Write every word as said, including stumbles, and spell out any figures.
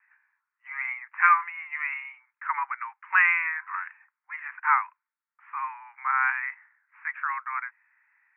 You ain't tell me, you ain't come up with no plans, or we just out. So my six-year-old daughter,